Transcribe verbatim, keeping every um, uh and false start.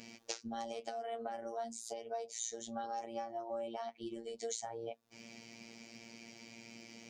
Maleta horren barruan zerbait susmagarria dagoela iruditu zaie.